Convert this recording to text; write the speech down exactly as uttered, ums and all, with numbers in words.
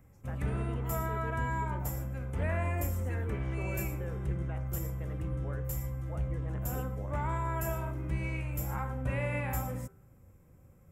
especially in the beginning of their business, because they're not necessarily sure if the investment is going to be worth what you're going to pay for.